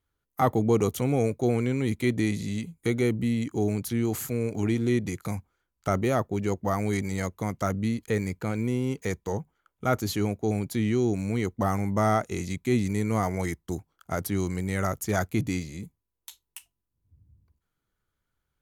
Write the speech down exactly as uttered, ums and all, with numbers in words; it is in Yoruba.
A kò gbọdọ̀ túmọ̀ ohunkóhun nínú ìkéde yìí gẹ́gẹ́ bí ohun tí ó fún orílẹ̀-èdè kan tàbí àkójọpọ̀ àwọn ènìyàn kan tàbí ẹnìkan ní ẹ̀tọ́ láti ṣe ohunkóhun tí yóò mú ìparun bá èyíkéyìí nínú àwọn ẹ̀tọ́ àti òmìnira tí a kéde yìí.